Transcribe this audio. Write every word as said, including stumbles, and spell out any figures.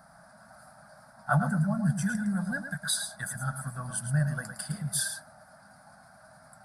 I would have won the Junior Olympics if not for those meddling kids.